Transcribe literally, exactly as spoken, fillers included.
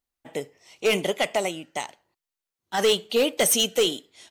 என்று கட்டளையிட்டார். அதை கேட்ட சீத்தை